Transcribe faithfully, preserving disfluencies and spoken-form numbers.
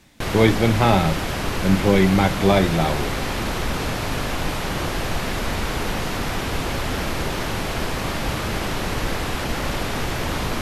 Roedd fy nhad yn rhoi maglau lawr.